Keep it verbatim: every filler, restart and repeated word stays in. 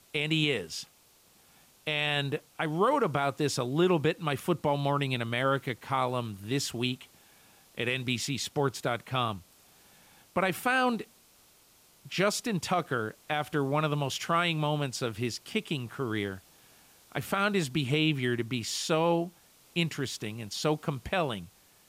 And he is. And I wrote about this a little bit in my Football Morning in America column this week at N B C sports dot com. But I found Justin Tucker, after one of the most trying moments of his kicking career, I found his behavior to be so interesting and so compelling